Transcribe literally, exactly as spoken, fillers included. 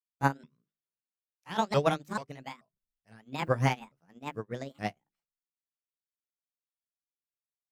Um, I don't know what I'm talking about, and I never have. I never really have.